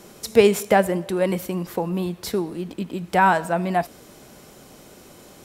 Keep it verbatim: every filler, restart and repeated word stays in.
Space doesn't do anything for me too. It, it, it does. I mean, I